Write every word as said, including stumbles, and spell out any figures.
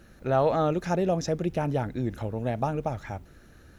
แล้วเอ่อลูกค้าได้ลองใช้บริการอย่างอื่นของโรงแรมบ้างหรือเปล่าครับ